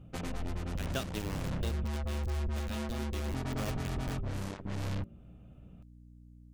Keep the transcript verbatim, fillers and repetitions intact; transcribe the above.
I doubt they will